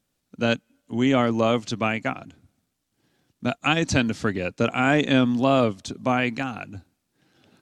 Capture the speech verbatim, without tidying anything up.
that we are loved by God. But I tend to forget that I am loved by God.